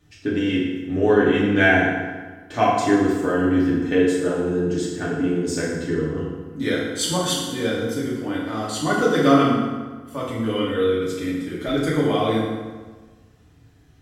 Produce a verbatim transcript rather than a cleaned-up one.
to be more in that top tier with Freiermuth and Pitts rather than just kind of being in the second tier alone. Yeah, Smart. Yeah, that's a good point. Uh, smart that they got him fucking going early this game too. Kind of took a while.